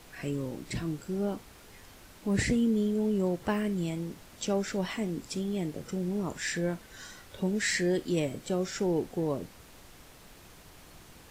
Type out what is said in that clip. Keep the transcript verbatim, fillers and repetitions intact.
还有唱歌。我是一名拥有八年教授汉语经验的中文老师，同时也教授过